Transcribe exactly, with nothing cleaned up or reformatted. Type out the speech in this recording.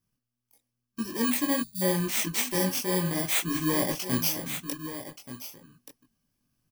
The incident earned substantial mass media attention.